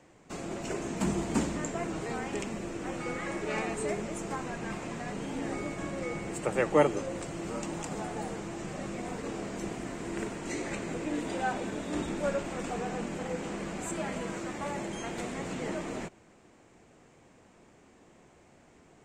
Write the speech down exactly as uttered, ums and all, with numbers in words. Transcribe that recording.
¿Estás de acuerdo?